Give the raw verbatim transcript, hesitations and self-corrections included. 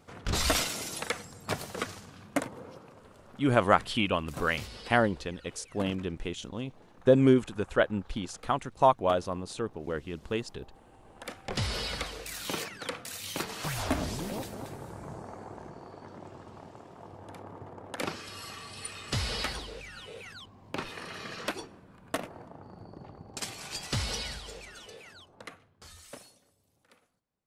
You have Rakheed on the brain, Harrington exclaimed impatiently, then moved the threatened piece counterclockwise on the circle where he had placed it.